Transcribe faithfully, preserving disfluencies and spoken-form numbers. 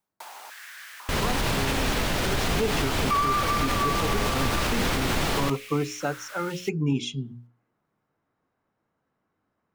For Corsat's resignation.